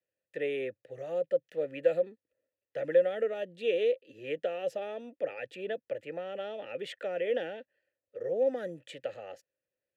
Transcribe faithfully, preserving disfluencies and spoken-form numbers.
द्वे पुरातत्त्वविदहं तमिळुनाडुराज्ये एतासां प्राचीनप्रतिमानाम् आविष्कारेण रोमाञ्चितः अस्मि।